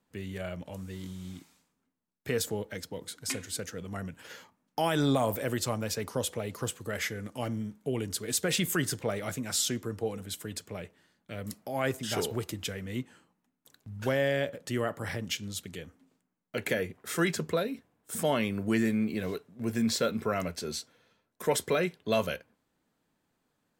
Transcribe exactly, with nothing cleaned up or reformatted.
the um, on the P S four, Xbox, et cetera, et cetera at the moment. I love every time they say cross-play, cross-progression. I'm all into it, especially free-to-play. I think that's super important if it's free-to-play. Um, I think sure. that's wicked, Jamie. Where do your apprehensions begin? Okay, free-to-play, fine within you know within certain parameters. Cross-play, love it.